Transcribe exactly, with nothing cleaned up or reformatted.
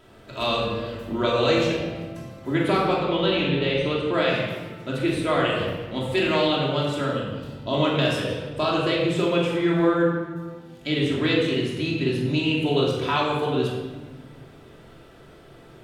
of Revelation. We're going to talk about the millennium today, so let's pray. Let's get started. We'll fit it all into one sermon, on one message. Father, thank you so much for your word. It is rich, it is deep, it is meaningful, it is powerful, it is